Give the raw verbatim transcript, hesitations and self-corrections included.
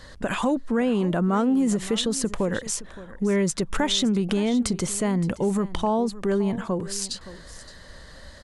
But hope reigned among his official supporters, whereas depression began to descend over Paul's brilliant host.